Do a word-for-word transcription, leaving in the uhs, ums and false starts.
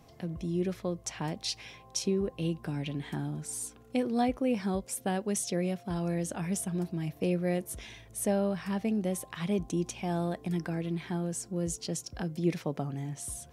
a beautiful touch to a garden house. It likely helps that wisteria flowers are some of my favorites, so having this added detail in a garden house was just a beautiful bonus.